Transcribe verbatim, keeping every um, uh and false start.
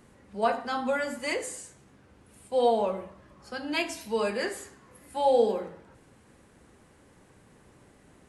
What number is this? four. So next word is four.